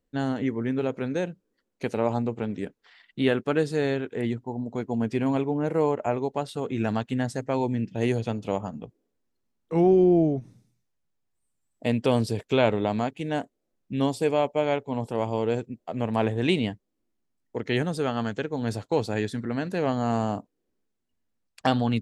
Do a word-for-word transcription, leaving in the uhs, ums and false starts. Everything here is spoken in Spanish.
nada, y volviéndolo a aprender, que trabajando aprendía. Y al parecer, ellos como que cometieron algún error, algo pasó y la máquina se apagó mientras ellos están trabajando. Uh, Entonces, claro, la máquina no se va a apagar con los trabajadores normales de línea, porque ellos no se van a meter con esas cosas, ellos simplemente van a, a monitorear